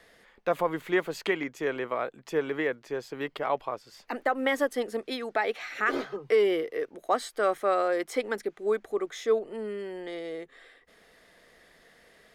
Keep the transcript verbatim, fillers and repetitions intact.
der får vi flere forskellige til at, levere, til at levere det til os, så vi ikke kan afpresses. Jamen, der er masser af ting, som E U bare ikke har. øh, råstoffer, ting, man skal bruge i produktionen. Øh.